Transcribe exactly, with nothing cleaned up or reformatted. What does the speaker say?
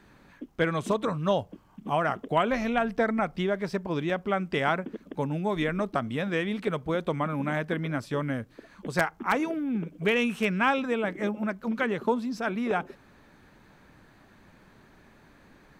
pero nosotros no. Ahora, ¿cuál es la alternativa que se podría plantear con un gobierno también débil que no puede tomar unas determinaciones? O sea, hay un berenjenal, de la, una, un callejón sin salida.